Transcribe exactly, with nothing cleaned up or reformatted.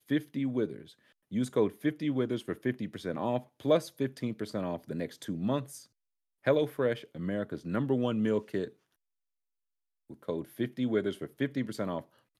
fifty withers. Use code fifty withers for fifty percent off, plus fifteen percent off the next two months. HelloFresh, America's number one meal kit, with code fifty withers for fifty percent off,